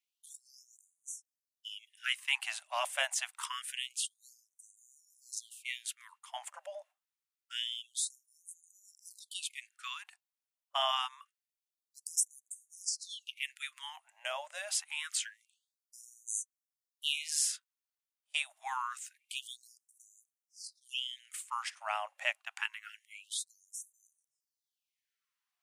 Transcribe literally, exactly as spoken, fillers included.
I think his offensive confidence is more comfortable. Um, he's been good. Um, and we won't know this answer. Is he worth giving a first round pick, depending on use?